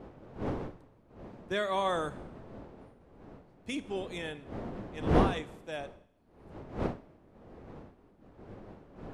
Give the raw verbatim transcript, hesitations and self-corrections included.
There are people in, in life that